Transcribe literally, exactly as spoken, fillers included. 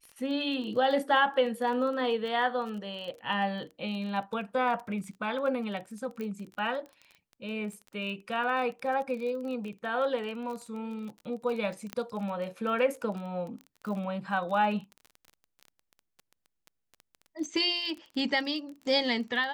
Sí, igual estaba pensando una idea donde al, en la puerta principal, bueno, en el acceso principal, este, cada, cada que llegue un invitado le demos un, un collarcito como de flores, como, como en Hawái. Sí, y también en la entrada